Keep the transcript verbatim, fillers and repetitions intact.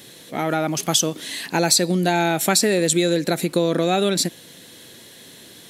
Ahora damos paso a la segunda fase de desvío del tráfico rodado.